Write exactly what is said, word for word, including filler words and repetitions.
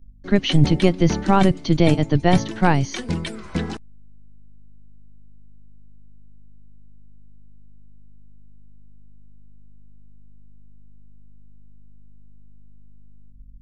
Description to get this product today at the best price.